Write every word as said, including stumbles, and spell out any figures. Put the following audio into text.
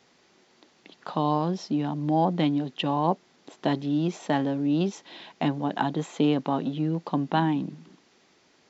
because you are more than your job, studies, salaries and what others say about you combined.